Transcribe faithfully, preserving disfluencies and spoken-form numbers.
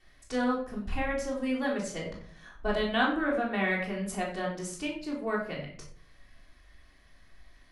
Still comparatively limited, but a number of Americans have done distinctive work in it.